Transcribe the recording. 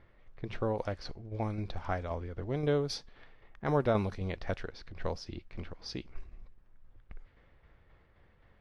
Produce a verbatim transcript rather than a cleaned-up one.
Control X one to hide all the other windows, and we're done looking at Tetris. Control C, Control C.